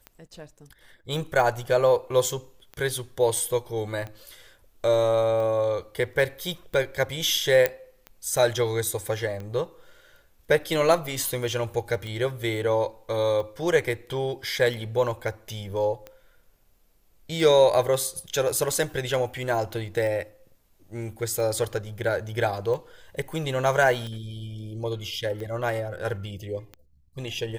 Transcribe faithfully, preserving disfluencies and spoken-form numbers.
Eh certo. In pratica l'ho l'ho su- presupposto come eh, che per chi per- capisce sa il gioco che sto facendo, per chi non l'ha visto invece non può capire, ovvero eh, pure che tu scegli buono o cattivo, io avrò, s- cioè, sarò sempre diciamo più in alto di te in questa sorta di, gra- di grado e quindi non avrai modo di scegliere, non hai ar- arbitrio. Quindi scegli.